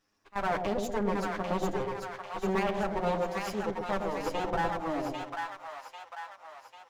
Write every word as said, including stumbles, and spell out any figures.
Had our instruments connected, you might have been able to see the pedals in the background.